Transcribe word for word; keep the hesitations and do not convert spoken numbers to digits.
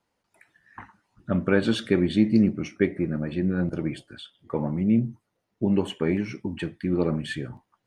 Empreses que visitin i prospectin amb agenda d'entrevistes, com a mínim, un dels països objectiu de la missió.